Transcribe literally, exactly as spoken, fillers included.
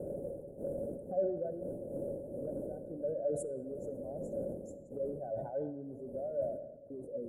Hi everybody, welcome back to another episode of Real Estate Monsters. Today we have Harry Muzugara, who is a